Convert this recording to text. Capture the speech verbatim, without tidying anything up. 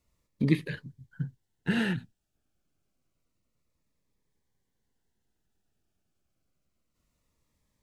دي في آخر.